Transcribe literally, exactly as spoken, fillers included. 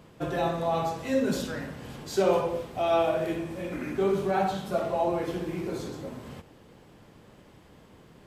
down logs in the stream. So uh, it, it goes ratchets up all the way through the ecosystem.